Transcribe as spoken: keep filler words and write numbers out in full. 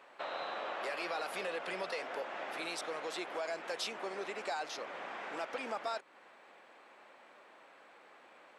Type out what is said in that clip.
E arriva alla fine del primo tempo, finiscono così quarantacinque minuti di calcio, una prima parte